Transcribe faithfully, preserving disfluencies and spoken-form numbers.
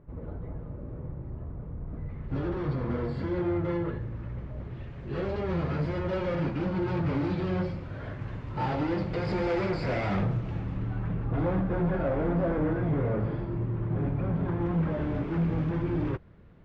Tenemos haciendo, tenemos haciendo los indígenas bolillos a diez pesos la bolsa. diez pesos la bolsa de bolillos.